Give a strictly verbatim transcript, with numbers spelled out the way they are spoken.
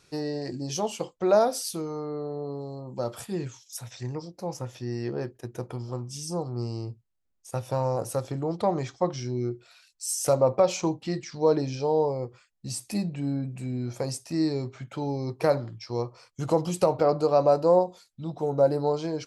Et les gens sur place, euh, bah après, ça fait longtemps, ça fait ouais, peut-être un peu moins de dix ans, mais ça fait, un- ça fait longtemps, mais je crois que je, ça m'a pas choqué, tu vois, les gens, euh, ils étaient, de, de, enfin, ils étaient euh, plutôt euh, calmes, tu vois. Vu qu'en plus, t'es en période de Ramadan, nous, quand on allait manger,